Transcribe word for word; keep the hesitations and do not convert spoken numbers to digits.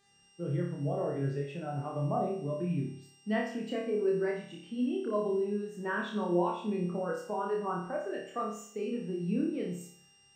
We'll hear from one organization on how the money will be used. Next, we check in with Reggie Cecchini, Global News national Washington correspondent, on President Trump's State of the Union